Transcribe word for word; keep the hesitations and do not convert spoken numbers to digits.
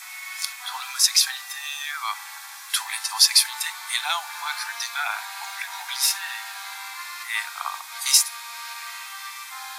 autour de l'homosexualité, autour de l'hétérosexualité. Et là, on voit que le débat a complètement glissé et, euh, et